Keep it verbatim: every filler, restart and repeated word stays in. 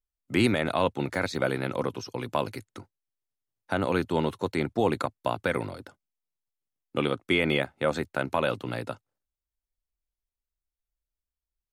Viimein Alpun kärsivällinen odotus oli palkittu. Hän oli tuonut kotiin puolikappaa perunoita. Ne olivat pieniä ja osittain paleltuneita,